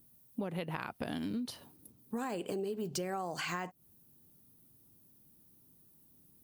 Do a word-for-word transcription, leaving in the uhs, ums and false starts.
what had happened. Right. And maybe Daryl had